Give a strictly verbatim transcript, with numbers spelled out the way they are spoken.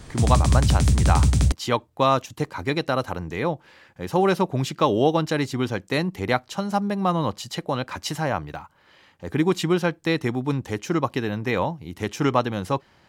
규모가 만만치 않습니다. 지역과 주택 가격에 따라 다른데요. 서울에서 공시가 오억 원짜리 집을 살 땐 대략 천삼백만 원어치 채권을 같이 사야 합니다. 그리고 집을 살 때 대부분 대출을 받게 되는데요. 이 대출을 받으면서